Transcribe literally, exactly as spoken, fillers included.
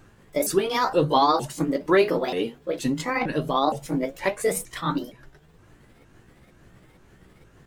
The swing-out evolved from the breakaway, which in turn evolved from the Texas Tommy.